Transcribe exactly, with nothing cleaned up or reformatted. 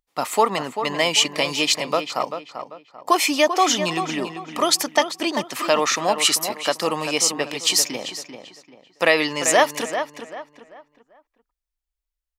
по форме напоминающий коньячный бокал. Кофе я тоже не люблю, просто так принято в хорошем обществе, к которому я себя причисляю. Правильный завтрак